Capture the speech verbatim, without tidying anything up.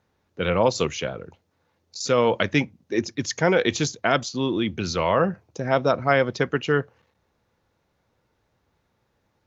that had also shattered. So I think it's it's kind of it's just absolutely bizarre to have that high of a temperature.